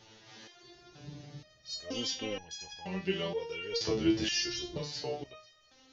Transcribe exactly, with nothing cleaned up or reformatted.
Скажи стоимость автомобиля Лада Веста две тысячи шестнадцатого года.